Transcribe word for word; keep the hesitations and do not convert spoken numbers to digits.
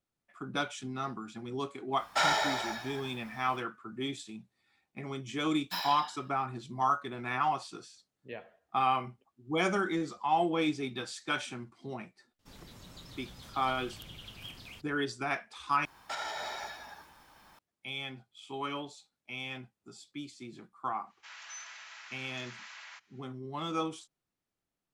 production numbers and we look at what countries are doing and how they're producing, and when Jody talks about his market analysis, yeah, um, weather is always a discussion point because there is that time and soils and the species of crop. And when one of those